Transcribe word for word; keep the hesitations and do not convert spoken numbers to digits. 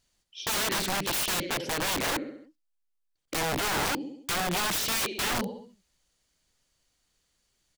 Here is with the shape of the river, and then, and you see, oh,